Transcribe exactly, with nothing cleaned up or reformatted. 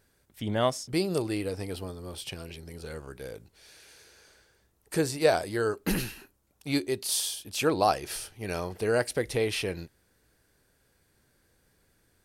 females. Being the lead, I think, is one of the most challenging things I ever did. Because, yeah, you're, you, it's, it's your life, you know, their expectation.